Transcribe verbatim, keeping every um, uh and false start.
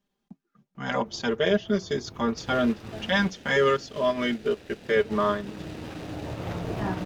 Where observations is concerned, chance favors only the prepared mind.